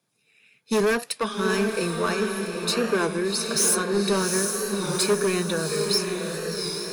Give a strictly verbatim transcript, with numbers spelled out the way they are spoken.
He left behind a wife, two brothers, a son and daughter, and two granddaughters.